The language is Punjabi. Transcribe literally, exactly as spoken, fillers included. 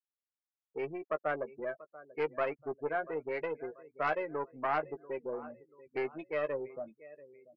ਇਹੀ ਪਤਾ ਲੱਗਿਆ ਕਿ ਬਾਈ ਗੁੱਜਰਾਂ ਦੇ ਵਿਹੜੇ ਦੇ ਸਾਰੇ ਲੋਕ ਮਾਰ ਦਿੱਤੇ ਗਏ ਨੇ। ਬੇਜੀ ਕਹਿ ਰਹੇ ਸਨ।